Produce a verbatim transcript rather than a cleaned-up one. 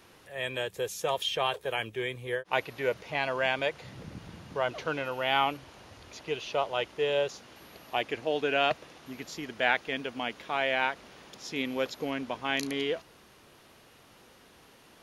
and it's a self shot that I'm doing here. I could do a panoramic where I'm turning around to get a shot like this. I could hold it up. You can see the back end of my kayak, seeing what's going behind me.